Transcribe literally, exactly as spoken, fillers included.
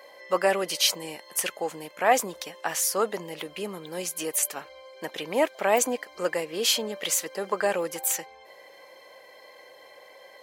Богородичные церковные праздники особенно любимы мной с детства. Например, праздник Благовещения Пресвятой Богородицы.